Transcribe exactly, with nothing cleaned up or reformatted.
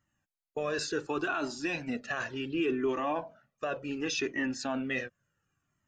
با استفاده از ذهن تحلیلی لورا و بینش انسان محور